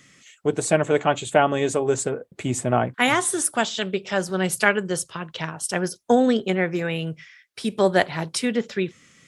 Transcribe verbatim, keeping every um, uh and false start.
with the Center for the Conscious Family is Alyssa Peace and I. I asked this question because when I started this podcast, I was only interviewing people that had two to three